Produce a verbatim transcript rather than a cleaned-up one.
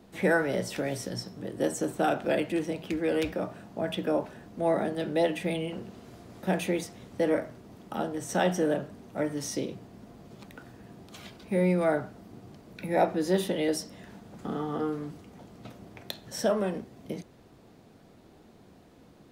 Pyramids, for instance, that's a thought, but I do think you really go want to go more on the Mediterranean countries that are on the sides of them are the sea. Here you are. Your opposition is um, someone is